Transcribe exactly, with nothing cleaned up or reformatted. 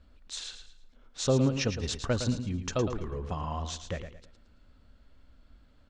So much of this present utopia of ours dates.